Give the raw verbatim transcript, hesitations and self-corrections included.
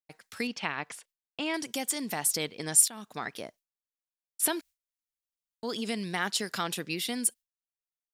pre-tax and gets invested in the stock market. Some will even match your contributions